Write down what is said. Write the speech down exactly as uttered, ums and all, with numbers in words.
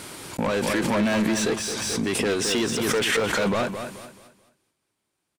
Why three point nine V six? Because he is the first truck I bought.